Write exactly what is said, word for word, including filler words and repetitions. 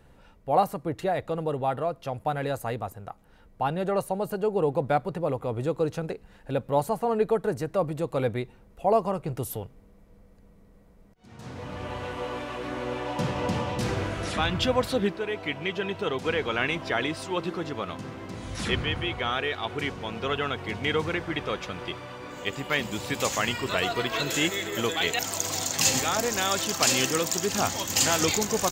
पलासपिठिया एक नंबर वार्डर चंपानालिया साही बासिंदा पानीय जल समस्या जो रोग व्यापुवा लोक अभियोग कर प्रशासन निकट में जिते अभियोग कले भी फल घर किंतु शून। पांच वर्ष भितर किडनी जनित रोगरे गलाणी चालीस रु अधिक जीवन एबे भी गाँव में आहुरी पंद्रह जन किडनी रोगरे पीड़ित अच्छा एथिपाई दूषित पानी को दायी करिसेंती लोके। गाँव में ना अच्छी पानीय जल सुविधा ना लोकों